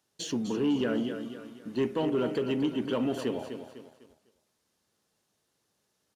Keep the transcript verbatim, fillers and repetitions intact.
sous Briaille dépend de l'académie de Clermont-Ferrand.